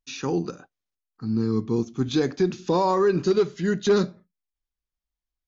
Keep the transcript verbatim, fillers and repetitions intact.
shoulder, and they were both projected far into the future.